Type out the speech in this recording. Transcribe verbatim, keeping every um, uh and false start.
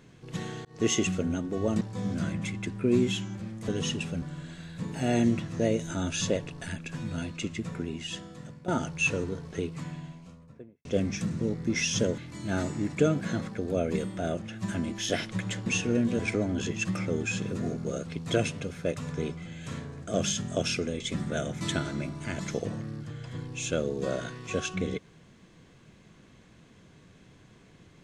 This is for number one, ninety degrees for the siphon, and they are set at ninety degrees apart so that the extension will be self. Now you don't have to worry about an exact cylinder, as long as it's close it will work. It doesn't affect the os oscillating valve timing at all, so uh, just get it